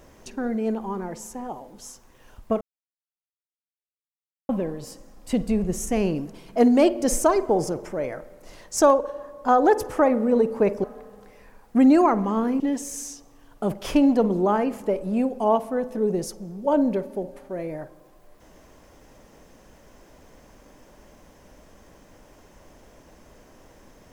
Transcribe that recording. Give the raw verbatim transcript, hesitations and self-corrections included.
turn in on ourselves, but others to do the same and make disciples of prayer. So uh, let's pray really quickly. Renew our mindness of kingdom life that you offer through this wonderful prayer.